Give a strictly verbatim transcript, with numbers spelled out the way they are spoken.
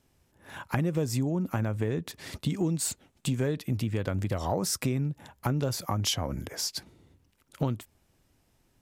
Eine Version einer Welt, die uns die Welt, in die wir dann wieder rausgehen, anders anschauen lässt. Und